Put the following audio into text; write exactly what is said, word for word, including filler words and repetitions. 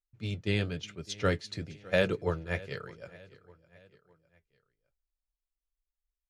Be damaged with strikes to the head or neck area.